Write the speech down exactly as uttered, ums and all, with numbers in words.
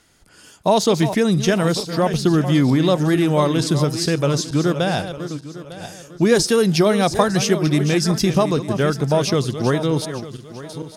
Also, if you're feeling generous, drop us a review. We love reading what our listeners have to say about us, good or bad. We are still enjoying our partnership with the amazing TeePublic. The Derek Duval Show is a great little